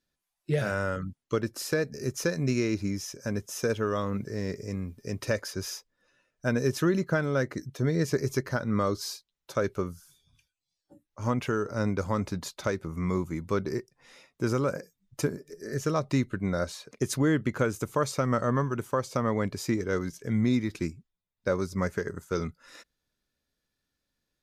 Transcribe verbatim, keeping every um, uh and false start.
Yeah. Um, but it's set it's set in the eighties, and it's set around in in, in Texas, and it's really kind of like, to me, it's a, it's a cat and mouse type of hunter and the hunted type of movie. But it, there's a lot. To, it's a lot deeper than that. It's weird because the first time I, I remember the first time I went to see it, I was immediately that was my favorite film.